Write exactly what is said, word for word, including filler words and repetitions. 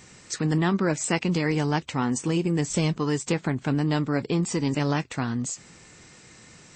It's when the number of secondary electrons leaving the sample is different from the number of incident electrons.